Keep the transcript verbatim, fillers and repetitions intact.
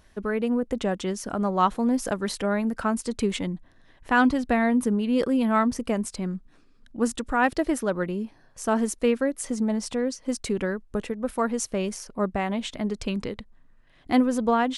deliberating with the judges on the lawfulness of restoring the Constitution, found his barons immediately in arms against him, was deprived of his liberty, saw his favourites, his ministers, his tutor, butchered before his face, or banished and detainted, and was obliged